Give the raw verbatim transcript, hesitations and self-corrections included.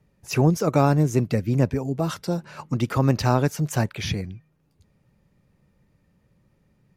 Redaktionsorgane sind der Wiener Beobachter und die Kommentare zum Zeitgeschehen.